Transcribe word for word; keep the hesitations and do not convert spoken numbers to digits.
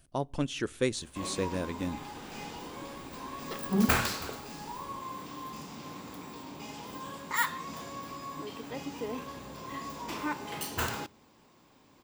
I'll punch your face if you say that again.